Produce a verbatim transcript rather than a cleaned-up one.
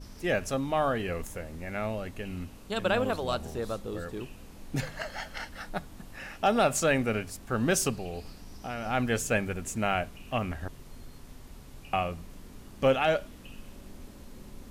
Yeah, it's a Mario thing, you know, like in... Yeah, in but I would have a lot to say about those where... two. I'm not saying that it's permissible. I, I'm just saying that it's not unheard. Uh, but I...